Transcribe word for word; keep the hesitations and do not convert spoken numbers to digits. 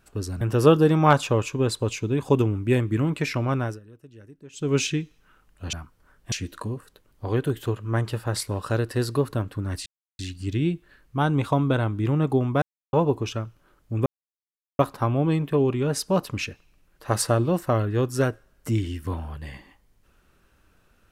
بزنیم. انتظار داریم ما از چارچوب اثبات شده خودمون بیایم بیرون که شما نظریات جدید داشته باشی. رشم شید گفت آقای دکتر من که فصل آخر تز گفتم تو نتیجه گیری من میخوام برم بیرون گنبد هوا بکشم. اون وقت تمام این تئوریا اثبات میشه. تسلا فریاد زد دیوانه.